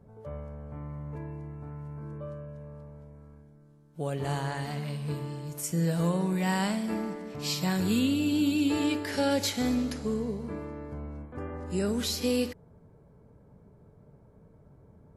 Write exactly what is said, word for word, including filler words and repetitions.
我来自偶然，像一颗尘土，有谁